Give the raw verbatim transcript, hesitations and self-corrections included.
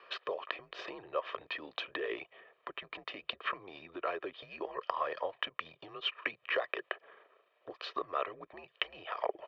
Thought him sane enough until today, but you can take it from me that either he or I ought to be in a straitjacket. What's the matter with me anyhow?